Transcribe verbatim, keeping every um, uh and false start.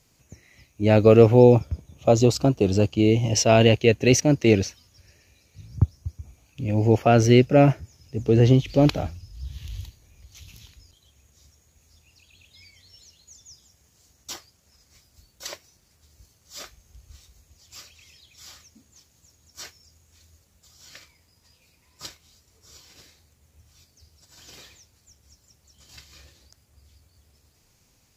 E agora eu vou fazer os canteiros. Aqui, essa área aqui é três canteiros. Eu vou fazer para depois a gente plantar.